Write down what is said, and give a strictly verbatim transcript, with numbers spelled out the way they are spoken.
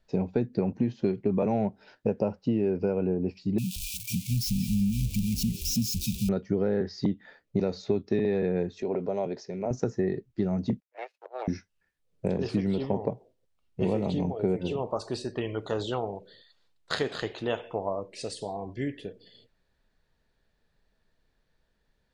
C'est en fait, en plus, euh, le ballon est parti euh, vers les, les filets. Si c'est naturel, si il a sauté euh, sur le ballon avec ses mains, ça c'est penalty, euh, si je me trompe Effectivement. pas. Voilà, Effectivement, donc euh, effectivement, parce que c'était une occasion très très claire pour euh, que ça soit un but.